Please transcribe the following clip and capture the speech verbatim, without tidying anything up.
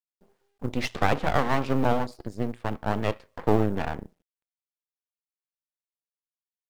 und die Streicherarrangements sind von Ornette Coleman.